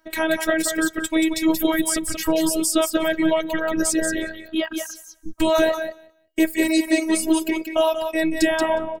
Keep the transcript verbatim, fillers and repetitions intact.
kind of try to skirt between to avoid some patrols and stuff that might be walking around this area. Yes. But if anything was looking up and down,